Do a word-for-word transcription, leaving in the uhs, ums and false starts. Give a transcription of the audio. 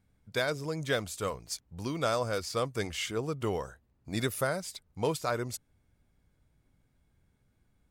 Dazzling gemstones. Blue Nile has something she'll adore. Need it fast? Most items